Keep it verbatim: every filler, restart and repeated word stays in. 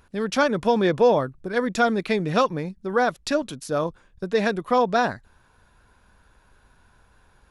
They were trying to pull me aboard, but every time they came to help me, the raft tilted so that they had to crawl back.